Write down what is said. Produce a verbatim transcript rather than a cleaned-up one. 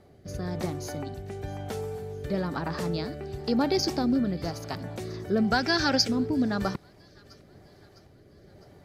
dan seni. Dalam arahannya, Imade Sutomo menegaskan, lembaga harus mampu menambah